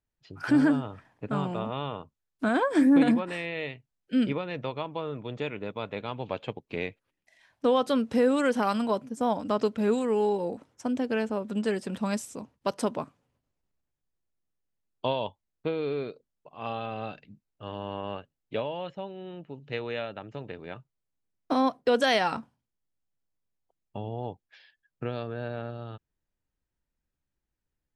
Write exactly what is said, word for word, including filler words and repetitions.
진짜 어, 대단하다. 응? 그 이번에 응. 이번에 너가 한번 문제를 내봐. 내가 한번 맞춰볼게. 너가 좀 배우를 잘 아는 것 같아서 나도 배우로 선택을 해서 문제를 지금 정했어. 맞춰봐. 어, 그, 아, 어, 여성 부- 배우야, 남성 배우야? 어, 여자야. 어, 그러면